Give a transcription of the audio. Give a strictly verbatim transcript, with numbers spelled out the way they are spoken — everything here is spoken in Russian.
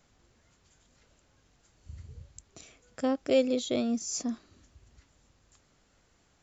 как элли женится